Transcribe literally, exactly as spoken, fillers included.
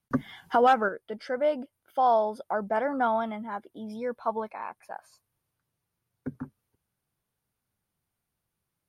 However, the Trigib Falls are better known and have easier public access.